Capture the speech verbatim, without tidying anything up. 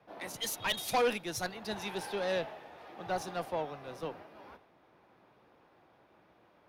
Es ist ein feuriges, ein intensives Duell. Und das in der Vorrunde. So.